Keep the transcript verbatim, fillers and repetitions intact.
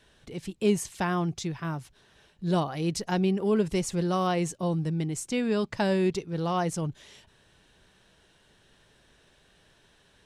if he is found to have lied. I mean, all of this relies on the ministerial code. It relies on